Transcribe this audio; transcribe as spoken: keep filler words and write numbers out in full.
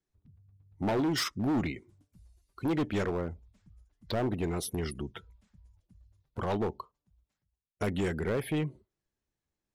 Малыш Гури. Книга первая. Там, где нас не ждут. Пролог. О географии,